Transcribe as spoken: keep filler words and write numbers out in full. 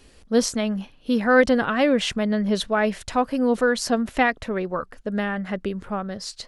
Listening, he heard an Irishman and his wife talking over some factory work the man had been promised.